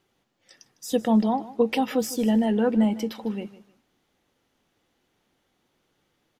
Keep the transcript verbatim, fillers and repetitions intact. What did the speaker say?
Cependant, aucun fossile analogue n'a été trouvé.